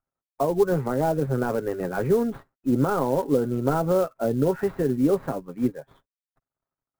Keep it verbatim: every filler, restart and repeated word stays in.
Algunes vegades anaven a nedar junts i Mao l'animava a no fer servir el salvavides.